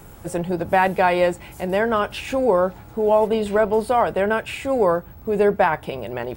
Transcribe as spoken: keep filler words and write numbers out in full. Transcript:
and who the bad guy is, and they're not sure who all these rebels are. They're not sure who they're backing in many